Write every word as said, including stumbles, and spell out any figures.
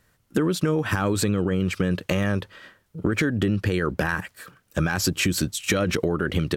There was no housing arrangement, and Richard didn't pay her back. A Massachusetts judge ordered him to